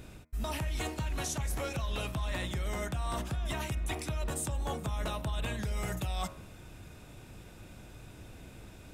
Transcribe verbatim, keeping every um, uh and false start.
Når helgen nærmer seg, spør alle hva jeg gjør da. Jeg hitter kløden som om hver dag var en lørdag.